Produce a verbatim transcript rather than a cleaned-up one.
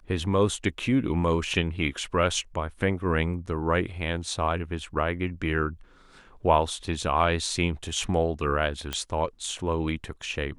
His most acute emotion he expressed by fingering the right-hand side of his ragged beard, whilst his eyes seemed to smolder as his thoughts slowly took shape.